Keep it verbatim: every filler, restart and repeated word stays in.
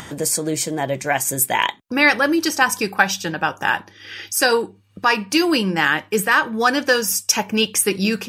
the solution that addresses that. Merritt, let me just ask you a question about that. So by doing that, is that one of those techniques that you